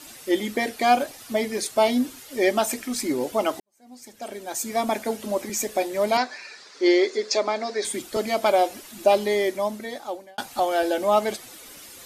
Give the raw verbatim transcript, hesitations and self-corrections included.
El Hipercar Made in Spain eh, más exclusivo. Bueno, como sabemos, esta renacida marca automotriz española eh, echa mano de su historia para darle nombre a, una, a una, la nueva versión